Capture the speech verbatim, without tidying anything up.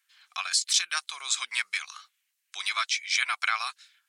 Ale středa to rozhodně byla. Poněvadž žena prala,